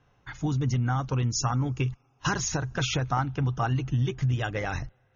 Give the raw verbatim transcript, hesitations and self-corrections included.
महफूज में जिन्नात और इंसानों के हर सरकश शैतान के मुतालिक लिख दिया गया है।